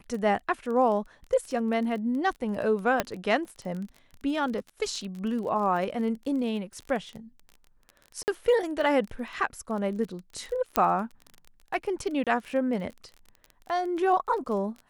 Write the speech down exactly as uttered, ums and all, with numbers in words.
reflected that, after all, this young man had nothing overt against him, beyond a fishy blue eye and an inane expression. So, feeling that I had perhaps gone a little too far, I continued after a minute, "And your uncle